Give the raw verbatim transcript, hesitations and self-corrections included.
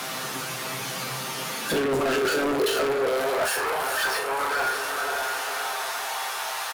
En lugar de